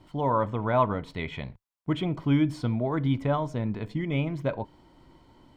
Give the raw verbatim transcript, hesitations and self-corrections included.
floor of the railroad station, which includes some more details and a few names that will